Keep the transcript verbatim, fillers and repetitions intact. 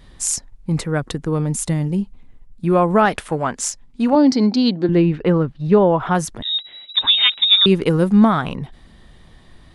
interrupted the woman sternly. You are right for once. You won't indeed believe ill of your husband. You believe ill of mine.